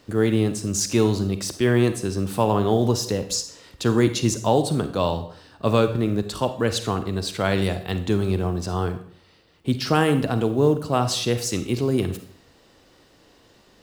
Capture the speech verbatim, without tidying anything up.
ingredients and skills and experiences and following all the steps to reach his ultimate goal of opening the top restaurant in Australia and doing it on his own. He trained under world-class chefs in Italy and